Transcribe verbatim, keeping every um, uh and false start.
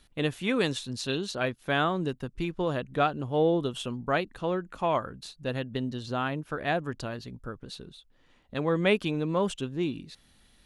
In a few instances, I found that the people had gotten hold of some bright-colored cards that had been designed for advertising purposes, and were making the most of these.